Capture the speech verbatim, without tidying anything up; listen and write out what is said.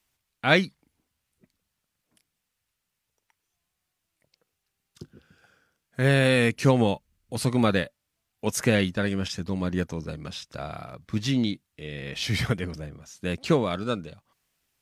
はい。えー、今日も遅くまでお付き合いいただきましてどうもありがとうございました。無事に、えー、終了でございます。で、今日はあれなんだよ。